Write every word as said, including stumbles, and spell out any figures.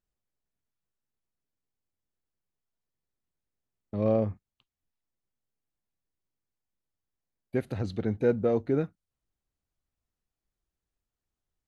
اه، تفتح سبرنتات بقى وكده.